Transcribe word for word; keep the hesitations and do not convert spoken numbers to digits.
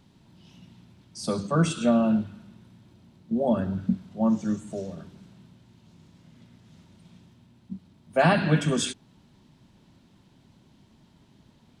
So First John one, one through four. That which was